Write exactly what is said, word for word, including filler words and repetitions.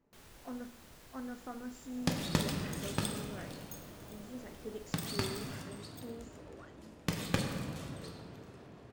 on the on the pharmacy advertisement right, there's this like headache pills and two for one.